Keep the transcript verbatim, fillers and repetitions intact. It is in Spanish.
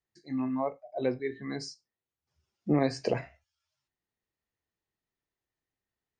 en honor a las vírgenes Ntra.